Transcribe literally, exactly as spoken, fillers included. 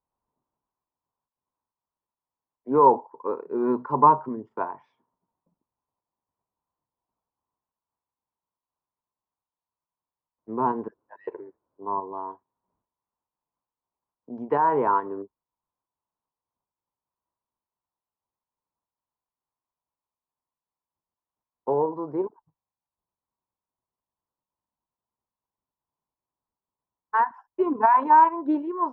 Yok, e, kabak mücver. Ben de severim valla. Gider yani. Oldu değil mi? Ben, ben yarın geleyim o